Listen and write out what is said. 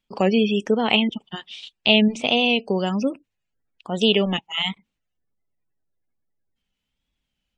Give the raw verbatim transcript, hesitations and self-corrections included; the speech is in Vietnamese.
Có gì thì cứ bảo em, xong là em sẽ cố gắng giúp. Có gì đâu mà.